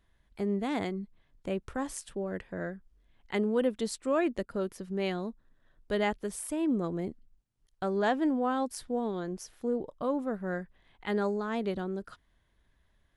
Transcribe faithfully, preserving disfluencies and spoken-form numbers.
And then they pressed toward her, and would have destroyed the coats of mail, but at the same moment eleven wild swans flew over her and alighted on the